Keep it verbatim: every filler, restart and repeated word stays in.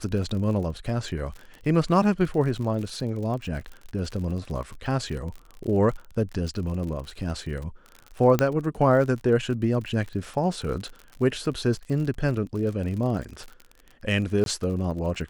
Desdemona loves Cassio, he must not have before his mind a single object, Desdemona's love for Cassio, or that Desdemona loves Cassio, for that would require that there should be objective falsehoods which subsist independently of any minds. And this, though not logic